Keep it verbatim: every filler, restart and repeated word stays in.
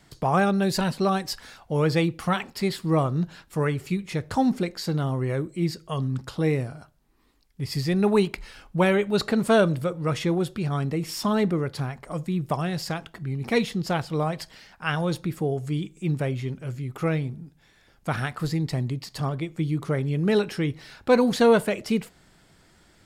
spy on no satellites or as a practice run for a future conflict scenario is unclear. This is in the week where it was confirmed that Russia was behind a cyber attack of the Viasat communication satellite hours before the invasion of Ukraine. The hack was intended to target the Ukrainian military, but also affected